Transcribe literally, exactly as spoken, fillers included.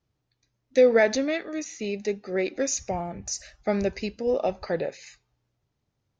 The regiment received a great response from the people of Cardiff.